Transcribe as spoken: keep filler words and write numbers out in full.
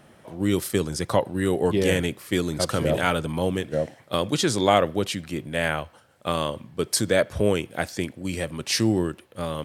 real feelings. They caught real organic yeah. feelings Absolutely. coming out of the moment, yep. uh, which is a lot of what you get now. Um, but to that point, I think we have matured um,